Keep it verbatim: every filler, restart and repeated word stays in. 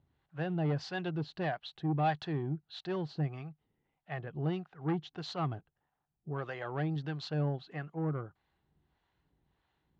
Then they ascended the steps two by two, still singing, and at length reached the summit, where they arranged themselves in order.